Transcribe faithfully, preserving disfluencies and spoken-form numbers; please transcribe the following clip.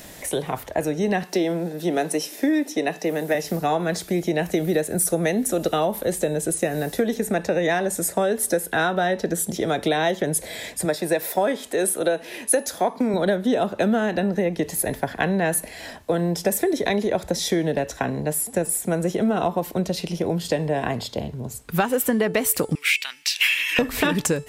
wechselhaft. Also je nachdem, wie man sich fühlt, je nachdem, in welchem Raum man spielt, je nachdem, wie das Instrument so drauf ist, denn es ist ja ein natürliches Material, es ist Holz, das arbeitet, es ist nicht immer gleich. Wenn es zum Beispiel sehr feucht ist oder sehr trocken oder wie auch immer, dann reagiert es einfach anders. Und das finde ich eigentlich auch das Schöne daran, dass, dass man sich immer auch auf unterschiedliche Umstände einstellen muss. Was ist denn der beste Umstand für die Blockflöte?